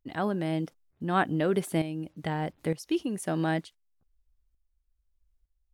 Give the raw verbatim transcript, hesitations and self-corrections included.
element, not noticing that they're speaking so much,